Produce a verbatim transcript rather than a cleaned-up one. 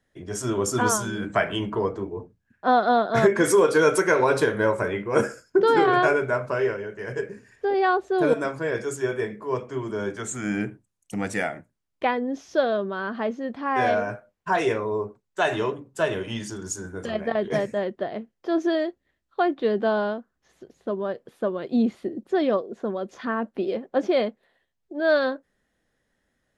就是我是不是嗯反应过度？嗯嗯可嗯，是我觉得这个完全没有反应过度，对啊，她的男朋友有点，这要是她的我男朋友就是有点过度的，就是怎么讲？干涉吗？还是太？对啊，太有占有占有欲，是不是那种对对对感觉？对对，就是会觉得什什么什么意思？这有什么差别？而且那